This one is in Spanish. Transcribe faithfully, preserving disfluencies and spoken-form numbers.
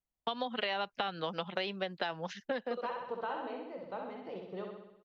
Vamos readaptando, nos reinventamos. Total- totalmente, totalmente. Y creo